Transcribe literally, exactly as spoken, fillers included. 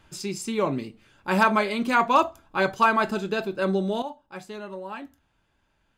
C C on me. I have my end cap up. I apply my Touch of Death with Emblem Wall. I stand on the line.